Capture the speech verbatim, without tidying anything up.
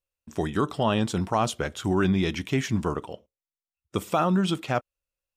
for your clients and prospects who are in the education vertical. The founders of Cap